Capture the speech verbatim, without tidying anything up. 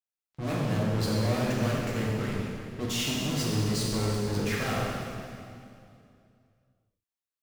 Among them was a large white drapery, which she easily disposed as a shroud.